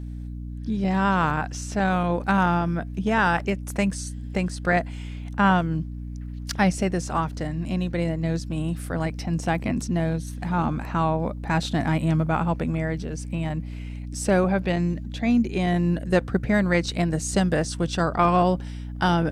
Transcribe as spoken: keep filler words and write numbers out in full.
Yeah. So, um, yeah, it's thanks, thanks, Britt. Um, I say this often. Anybody that knows me for like ten seconds knows um, how passionate I am about helping marriages. And so have been trained in the Prepare, Enrich, and the SYMBIS, which are all um,